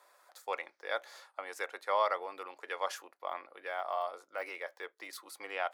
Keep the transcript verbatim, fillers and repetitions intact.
forintért, ami azért, hogyha arra gondolunk, hogy a vasútban ugye a legégetőbb tíz-húsz milliárd